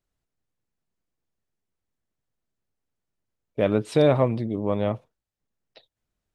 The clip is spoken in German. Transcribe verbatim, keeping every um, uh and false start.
Ja, letztes Jahr haben die gewonnen, ja.